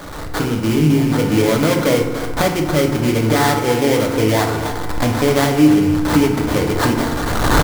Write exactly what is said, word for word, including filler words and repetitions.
to the Indians of the Orinoco had declared to be the god or lord of the water, and for that reason he is declared a heathen.